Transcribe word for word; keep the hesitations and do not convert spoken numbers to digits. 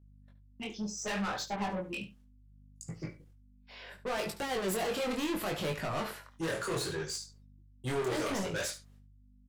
Thank you so much for having me. Right, Ben, is it okay with you if I kick off? Yeah, of course it is. You always okay. ask the best